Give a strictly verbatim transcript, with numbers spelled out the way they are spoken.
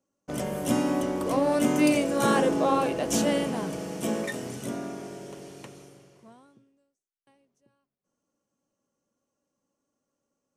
Continuare poi la cena.